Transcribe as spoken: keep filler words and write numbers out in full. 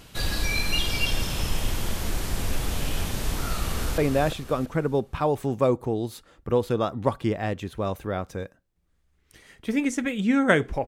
There, she's got incredible, powerful vocals, but also that rockier edge as well throughout it. Do you think it's a bit Europop